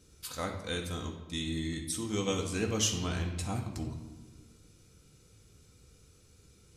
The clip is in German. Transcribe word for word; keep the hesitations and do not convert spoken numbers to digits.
Fragt, Alter, ob die Zuhörer selber schon mal ein Tagebuch